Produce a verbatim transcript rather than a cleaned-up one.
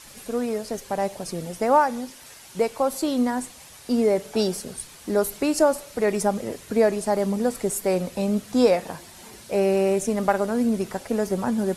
construidos es para adecuaciones de baños, de cocinas y de pisos. Los pisos prioriza, priorizaremos los que estén en tierra, eh, sin embargo no significa que los demás no se